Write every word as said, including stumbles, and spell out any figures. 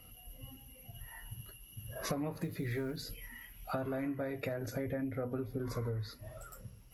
Some of the fissures are lined by calcite and rubble fills others.